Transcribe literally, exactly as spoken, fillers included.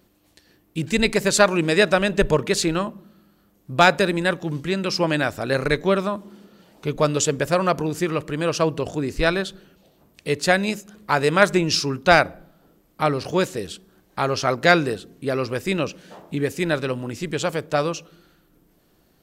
Y tiene que cesarlo inmediatamente porque si no va a terminar cumpliendo su amenaza. Les recuerdo que cuando se empezaron a producir los primeros autos judiciales, Echaniz, además de insultar a los jueces, a los alcaldes y a los vecinos y vecinas de los municipios afectados,